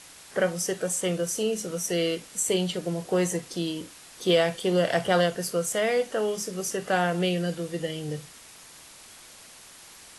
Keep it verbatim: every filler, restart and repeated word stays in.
pra você tá sendo assim, se você sente alguma coisa que, que é aquilo, aquela é a pessoa certa, ou se você tá meio na dúvida ainda.